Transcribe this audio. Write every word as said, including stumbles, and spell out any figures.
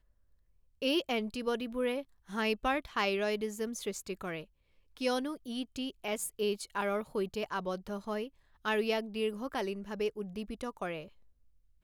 এই এণ্টিবডীবোৰে হাইপাৰথাইৰয়ডিজম সৃষ্টি কৰে কিয়নো ই টি এছ এইচ আৰৰ সৈতে আবদ্ধ হয় আৰু ইয়াক দীৰ্ঘকালীনভাৱে উদ্দীপিত কৰে।